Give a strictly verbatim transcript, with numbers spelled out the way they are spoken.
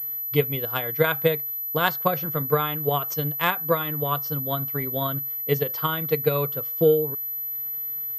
give me the higher draft pick. Last question from Brian Watson, at Brian Watson one three one. Is it time to go to full